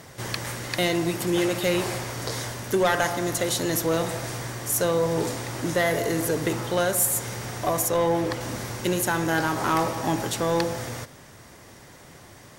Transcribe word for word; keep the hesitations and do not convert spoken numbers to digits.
and we communicate through our documentation as well. So that is a big plus. Also, anytime that I'm out on patrol,